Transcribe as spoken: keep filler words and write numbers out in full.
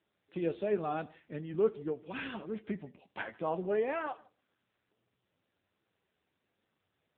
T S A line, and you look and you go, wow, there's people packed all the way out.